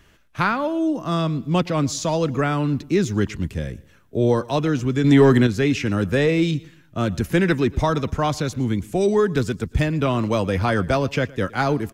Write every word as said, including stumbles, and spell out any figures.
How um, much on solid ground is Rich McKay or others within the organization? Are they uh, definitively part of the process moving forward? Does it depend on, well, they hire Belichick, they're out. If